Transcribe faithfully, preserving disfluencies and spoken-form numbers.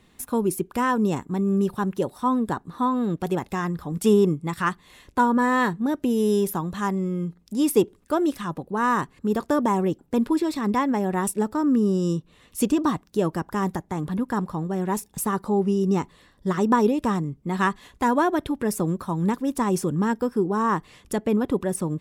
โควิด สิบเก้า เนี่ยมันมีความเกี่ยวข้องกับห้องปฏิบัติการของจีนนะคะต่อมาเมื่อปีสองพันยี่สิบก็มีข่าวบอกว่ามีดร.แบริกเป็นผู้เชี่ยวชาญด้านไวรัสแล้วก็มีสิทธิบัตรเกี่ยวกับการตัดแต่งพันธุกรรมของไวรัสซาร์โควีเนี่ยหลายใบด้วยกันนะคะแต่ว่าวัตถุประสงค์ของนักวิจัยส่วนมากก็คือว่าจะเป็นวัตถุประสงค์